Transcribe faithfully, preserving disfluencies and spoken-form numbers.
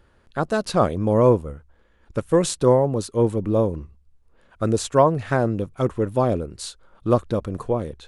At that time, moreover, the first storm was overblown, and the strong hand of outward violence locked up in quiet.